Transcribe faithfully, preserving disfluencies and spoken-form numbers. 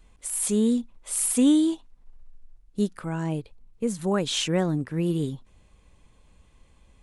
See, see, he cried, his voice shrill and greedy.